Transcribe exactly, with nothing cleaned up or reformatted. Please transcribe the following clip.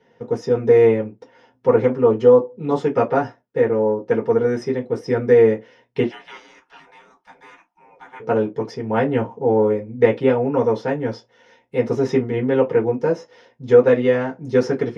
En cuestión de, por ejemplo, yo no soy papá, pero te lo podré decir en cuestión de que yo ya he planeado tener un bebé para el próximo año o en de aquí a uno o dos años. Entonces, si a mí me lo preguntas, yo daría yo sacrifi